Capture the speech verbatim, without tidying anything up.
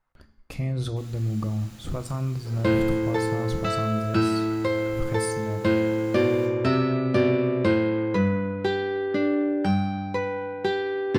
quinze route de Mougon, soixante-dix-neuf trois cent soixante-dix Fraissinet.